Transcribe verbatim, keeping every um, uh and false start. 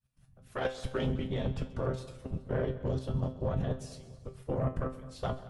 A fresh spring began to burst from the very bosom of what had seemed before a perfect summer.